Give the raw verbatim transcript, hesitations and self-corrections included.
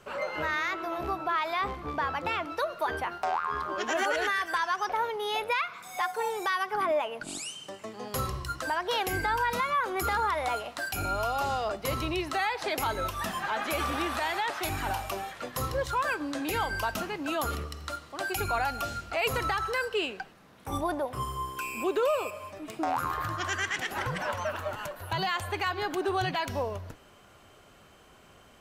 মা তুমি খুব ভালো, বাবাটা একদম পচা। মা বাবা কোথাও নিয়ে যায় তখন বাবাকে ভালো লাগে। বাবাকে এমনিতেও ভালো লাগে, এমনিতেও ভালো লাগে। ও যে জিনিস দেয় সে ভালো, আর যে জিনিস দেয় না সে খারাপ। সব নিয়ম, বাচ্চাদের নিয়ম, কোনো কিছু করার নেই। এই তো ডাক নাম কি? বুদু। বুদু? তাহলে আজ থেকে আমিও বুদু বলে ডাকবো।